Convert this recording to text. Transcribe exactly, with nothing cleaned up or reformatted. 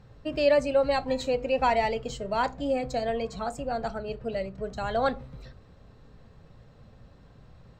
तेरह जिलों में अपने क्षेत्रीय कार्यालय की शुरुआत की है। चैनल ने झांसी, बांदा, हमीरपुर, ललितपुर, जालौन